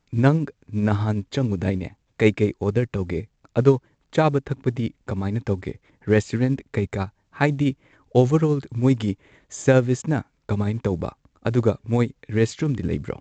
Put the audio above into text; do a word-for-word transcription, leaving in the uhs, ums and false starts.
ꯅꯪ ꯅꯍꯥꯟ ꯆꯪꯉꯨꯗꯥꯏꯅꯦ ꯀꯩ ꯀꯩ ꯑꯣꯔꯗꯔ ꯇꯧꯒꯦ ꯑꯗꯣ ꯆꯥꯕ ꯊꯛꯄꯗꯤ ꯀꯃꯥꯏꯅ ꯇꯧꯒꯦ ꯔꯦꯁꯇꯨꯔꯦꯟꯠ ꯀꯩꯀꯥ ꯍꯥꯏꯗꯤ ꯑꯣꯚꯔꯑꯣꯜ ꯃꯣꯏꯒꯤ ꯁꯔꯚꯤꯁꯅ ꯀꯃꯥꯏ ꯇꯧꯕ ꯑꯗꯨꯒ ꯃꯣꯏ ꯔꯦꯁꯠꯔꯨꯝꯗꯤ ꯂꯩꯕ꯭ꯔꯣ꯫